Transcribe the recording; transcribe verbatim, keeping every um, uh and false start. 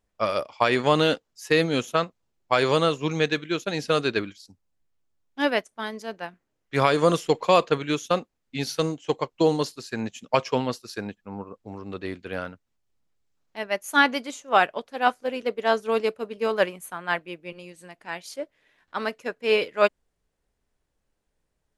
A- Hayvanı sevmiyorsan, hayvana zulmedebiliyorsan insana da edebilirsin. Evet, bence de. Bir hayvanı sokağa atabiliyorsan insanın sokakta olması da senin için, aç olması da senin için umur- umurunda değildir yani. Evet, sadece şu var. O taraflarıyla biraz rol yapabiliyorlar insanlar birbirine yüzüne karşı. Ama köpeği rol